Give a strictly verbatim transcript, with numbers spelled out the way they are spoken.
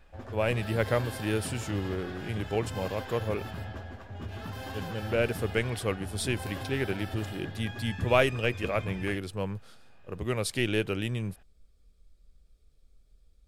på vej ind i de her kampe, fordi jeg synes jo øh, egentlig Baltimore er et ret godt hold. Men, men hvad er det for Bengals hold, vi får se, for de klikker det lige pludselig. De, de er på vej i den rigtige retning, virker det som om. Og der begynder at ske lidt, og linjen